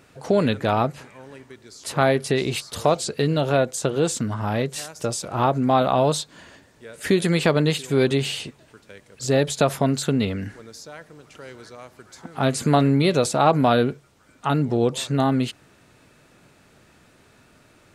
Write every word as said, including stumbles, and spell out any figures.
Ikone gab, teilte ich trotz innerer Zerrissenheit das Abendmahl aus, fühlte mich aber nicht würdig, selbst davon zu nehmen. Als man mir das Abendmahl anbot, nahm ich